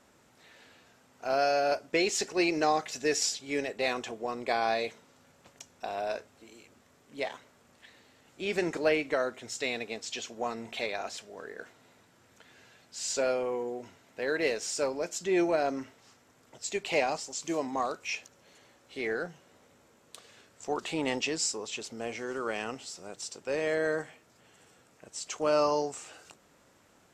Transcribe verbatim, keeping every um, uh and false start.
Uh, basically knocked this unit down to one guy. Uh, yeah. Even Glade Guard can stand against just one Chaos Warrior. So, there it is. So let's do, um, let's do Chaos. Let's do a march here. fourteen inches, so let's just measure it around. So that's to there. That's twelve.